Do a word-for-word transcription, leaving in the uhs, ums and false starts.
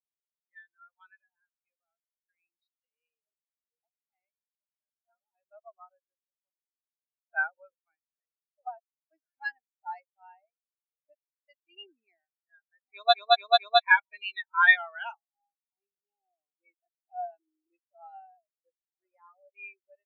Yeah, no, I wanted to ask you about Strange Days. Okay. Well, I love a lot of disciplines. That was my favorite. But it was kind of sci-fi. The, the theme here. Yeah, I feel like, feel like, feel like, feel like happening in I R L. I know. With, um, with, uh, with reality, what is